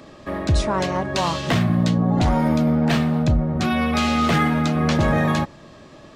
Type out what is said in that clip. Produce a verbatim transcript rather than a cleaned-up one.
Triad walk.